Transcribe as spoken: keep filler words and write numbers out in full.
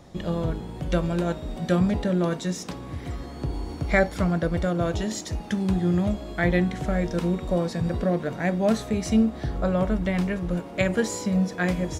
a dermatologist, help from a dermatologist to, you know, identify the root cause and the problem. I was facing a lot of dandruff, but ever since I have